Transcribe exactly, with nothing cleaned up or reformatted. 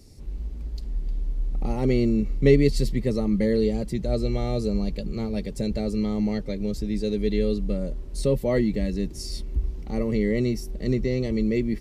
I mean, maybe it's just because I'm barely at two thousand miles and like a, not like a ten thousand mile mark like most of these other videos, but so far, you guys, it's, I don't hear any anything. I mean, maybe